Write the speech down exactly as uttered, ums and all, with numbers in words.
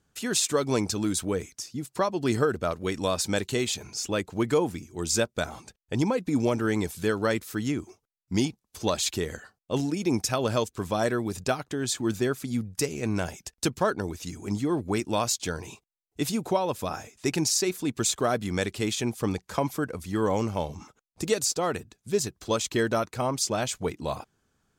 If you're struggling to lose weight, you've probably heard about weight loss medications like Wegovy or Zepbound, and you might be wondering if they're right for you. Meet PlushCare, a leading telehealth provider with doctors who are there for you day and night to partner with you in your weight loss journey. If you qualify, they can safely prescribe you medication from the comfort of your own home. To get started, visit plushcare.com slash weight loss.